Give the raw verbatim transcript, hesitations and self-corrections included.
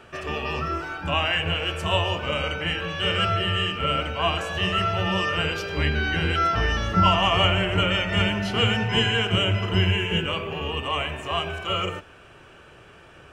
Deine Zauber binden wieder, was die Moore streng geteilt. Alle Menschen werden Brüder, wo dein sanfter